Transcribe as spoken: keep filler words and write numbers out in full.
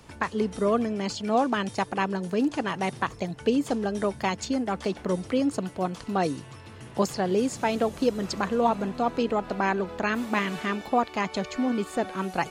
บะ Libro និង National បានចាប់ផ្ដើមឡើងវិញខណៈដែលបកទាំងពីរសម្លឹងរកការឈានដល់កិច្ចព្រមព្រៀងសម្ព័ន្ធថ្មីអូស្ត្រាលីស្វែងរកភាពមិនច្បាស់លាស់បន្ទាប់ពីរដ្ឋបាលលោកត្រាំបានហាមឃាត់ការចុះឈ្មោះនិស្សិតអន្តរ